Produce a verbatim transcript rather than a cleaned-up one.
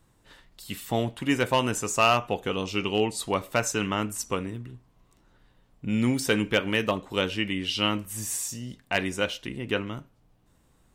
qui font tous les efforts nécessaires pour que leur jeu de rôle soit facilement disponible. Nous, ça nous permet d'encourager les gens d'ici à les acheter également.